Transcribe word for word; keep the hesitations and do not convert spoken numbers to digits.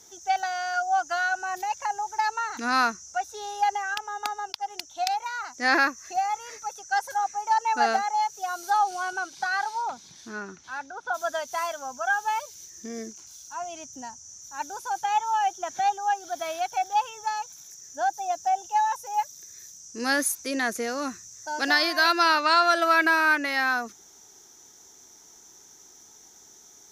પેલા ઓગામાં નાખ્યા લુગડામાં હા પછી એને આમ આમ આમ કરીને ખેરા હા ખેરીને પછી કસરો પડ્યો ને વધારે થી આમ જાઉં આમ આમ તારવો હા આ ડૂસો બધો તારવો બરોબર હમ આવી રીતના આ ડૂસો તારવો એટલે તેલ હોય બધા હેઠે બેહી જાય જો તો એ તેલ કેવા છે મસ્તીના છે હો પણ આ તો આમાં વાવલવાના ને